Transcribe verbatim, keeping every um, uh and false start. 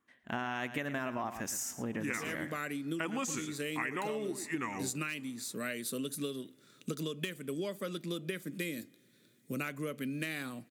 Uh, get him out of office later yeah. this year. Everybody, new and listen, police, I know, colors, you know, it's nineties, right? So it looks a little, look a little different. The warfare looked a little different then. When I grew up, and now